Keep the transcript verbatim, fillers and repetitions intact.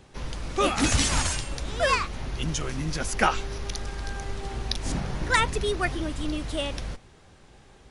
Enjoy Ninja Ska. Glad to be working with you, new kid.